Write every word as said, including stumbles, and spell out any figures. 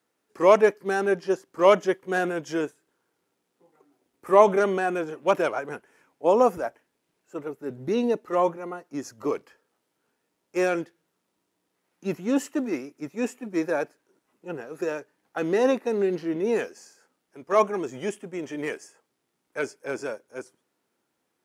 product managers, project managers, program managers, whatever. I mean, all of that. Sort of that being a programmer is good. And it used to be, it used to be that, you know, the American engineers and programmers used to be engineers as, as, a, as